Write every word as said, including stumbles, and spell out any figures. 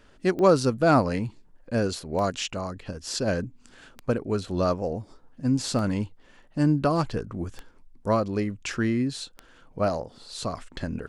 It was a valley, as the watchdog had said, but it was level and sunny and dotted with broad-leaved trees, well, soft, tender